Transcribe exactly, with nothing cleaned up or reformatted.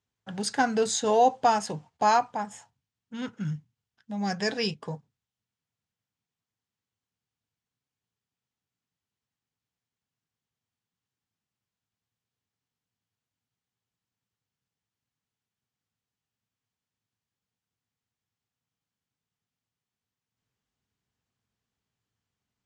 buscando sopas o papas. Mm, mm, lo más de rico.